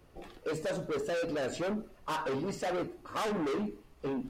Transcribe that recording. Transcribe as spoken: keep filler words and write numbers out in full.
esta supuesta declaración a Elizabeth Hawley en